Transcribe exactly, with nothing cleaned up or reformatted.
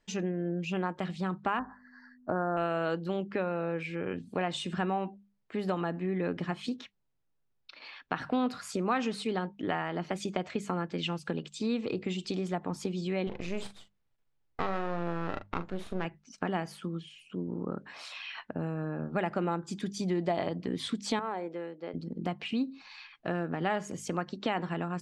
Je, n- je n'interviens pas. Euh, donc, euh, je, voilà, je suis vraiment plus dans ma bulle graphique. Par contre, si moi je suis la, la, la facilitatrice en intelligence collective et que j'utilise la pensée visuelle juste euh, un peu sous ma, voilà, sous, sous euh, voilà, comme un petit outil de, de, de soutien et de, de, de, d'appui, euh, bah là, c'est moi qui cadre. Alors à